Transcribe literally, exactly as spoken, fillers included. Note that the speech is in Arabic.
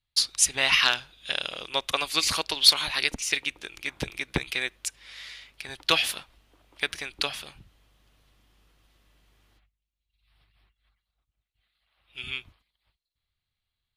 سباحة، آه، نط. انا فضلت اخطط بصراحة لحاجات كتير جدا جدا جدا، كانت كانت تحفة، بجد كانت تحفة. مهم.